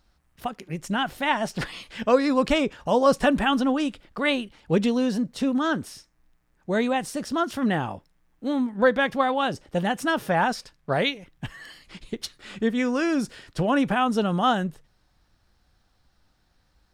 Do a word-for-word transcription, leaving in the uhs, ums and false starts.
fuck, it's not fast. Oh, you okay? Oh, lost ten pounds in a week. Great. What'd you lose in two months? Where are you at six months from now? Well, right back to where I was. Then that's not fast, right? If you lose twenty pounds in a month,